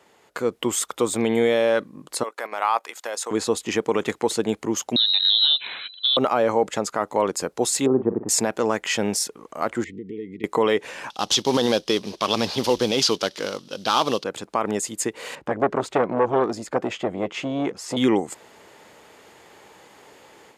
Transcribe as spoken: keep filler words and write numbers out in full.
Tusk to zmiňuje celkem rád i v té souvislosti, že podle těch posledních průzkumů on a jeho občanská koalice posílit, že by ty snap elections, ať už by byly kdykoliv, a připomeňme, ty parlamentní volby nejsou tak dávno, to je před pár měsíci, tak by prostě mohl získat ještě větší sílu.